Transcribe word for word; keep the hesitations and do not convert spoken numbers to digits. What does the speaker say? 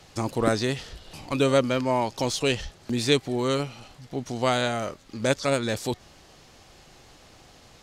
Encourager. On devait même construire un musée pour eux, pour pouvoir mettre les photos.